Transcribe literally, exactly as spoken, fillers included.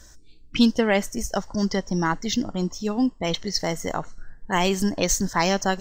Pinterest ist aufgrund der thematischen Orientierung, beispielsweise auf Reisen, Essen, Feiertage